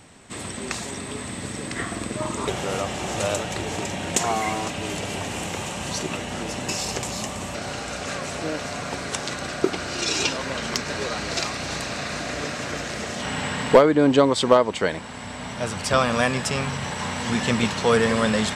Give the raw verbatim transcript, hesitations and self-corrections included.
Why are we doing jungle survival training? As a battalion landing team, we can be deployed anywhere in the H